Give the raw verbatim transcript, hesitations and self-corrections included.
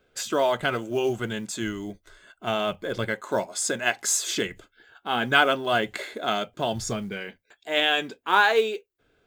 straw kind of woven into uh, like a cross, an X shape, uh, not unlike uh, Palm Sunday. And I